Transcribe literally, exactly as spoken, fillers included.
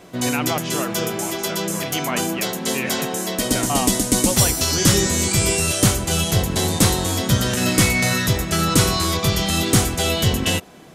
And I'm not sure I really want Sephiroth. And he might, yeah. Yeah. yeah. Um, but like, with his...